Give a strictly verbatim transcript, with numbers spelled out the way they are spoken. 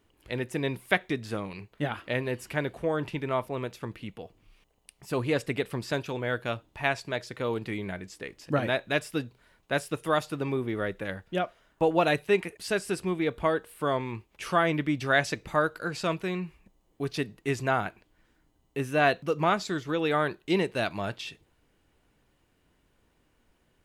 And it's an infected zone. Yeah. And it's kind of quarantined and off limits from people. So he has to get from Central America past Mexico into the United States. Right. And that, that's the that's the thrust of the movie right there. Yep. But what I think sets this movie apart from trying to be Jurassic Park or something, which it is not, is that the monsters really aren't in it that much.